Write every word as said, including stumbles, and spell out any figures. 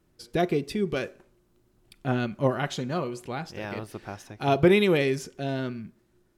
decade too, but um, or actually no, it was the last decade. Yeah, it was the past decade. Uh, but anyways, um,